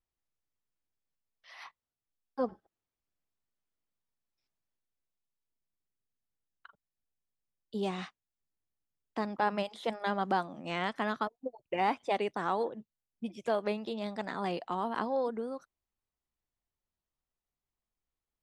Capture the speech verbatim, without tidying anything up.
Ke- Iya, tanpa mention nama banknya, karena kamu udah cari tahu digital banking yang kena layoff. Aku dulu